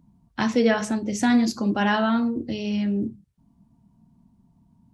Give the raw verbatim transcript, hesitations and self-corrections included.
hace ya bastantes años comparaban eh,